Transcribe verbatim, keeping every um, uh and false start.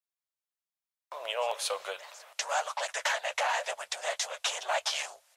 You don't look so good. Do I look like the kind of guy that would do that to a kid like you?